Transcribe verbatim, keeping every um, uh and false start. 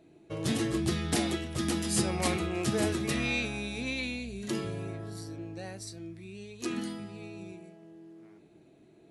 Someone who believes, and that's me.